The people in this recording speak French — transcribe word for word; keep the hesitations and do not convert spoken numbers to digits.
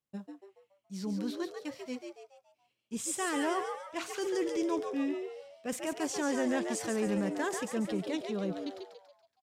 Ils ont besoin de café. Et ça, alors, personne ne le dit non plus. Parce qu'un patient Alzheimer qui se réveille le matin, c'est comme quelqu'un qui aurait pris